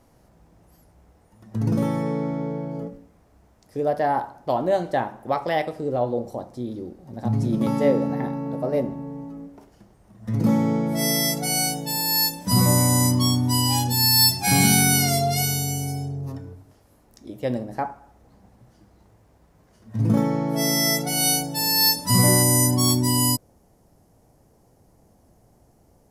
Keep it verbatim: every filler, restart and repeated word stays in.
คือเราจะต่อเนื่องจากวรรคแรกก็คือเราลงคอร์ด G อยู่นะครับ G major นะฮะแล้วก็เล่นอีกเที่ยวหนึ่งนะครับ